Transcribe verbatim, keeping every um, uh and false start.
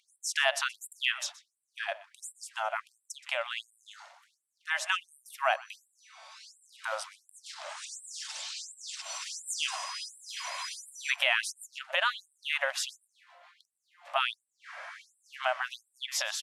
Stanton, yes. It's not a Caroline. There's no threat. Doesn't. The gas. Bit on gators. But remember the uses.